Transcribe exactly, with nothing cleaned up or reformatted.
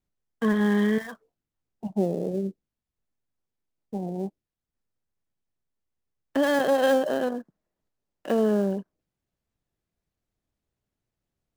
อาโอ้โฮโอ้โฮเออๆๆๆๆเออ